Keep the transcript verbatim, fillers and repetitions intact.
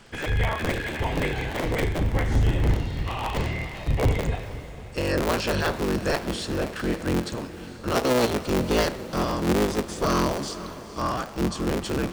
And once you're happy with that, you select create ringtone. Another way you can get uh, music files uh, into ringtone